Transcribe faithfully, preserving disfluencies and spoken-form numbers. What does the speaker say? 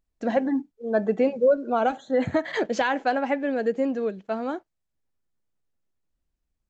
كنت باحب المادتين دول، ما اعرفش مش عارفة، أنا باحب المادتين دول، فاهمة؟